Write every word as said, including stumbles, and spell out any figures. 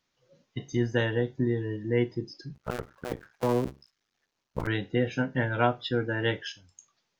It is directly related to perfect thought orientation and rapture direction.